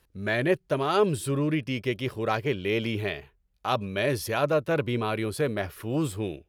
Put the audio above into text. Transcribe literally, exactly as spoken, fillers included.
میں نے تمام ضروری ٹیکے کی خوراکیں لے لی ہیں۔ اب میں زیادہ تر بیماریوں سے محفوظ ہوں۔